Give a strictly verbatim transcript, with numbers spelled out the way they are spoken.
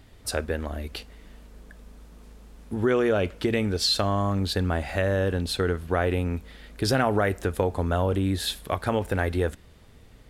So I've been like really like getting the songs in my head and sort of writing, because then I'll write the vocal melodies. I'll come up with an idea of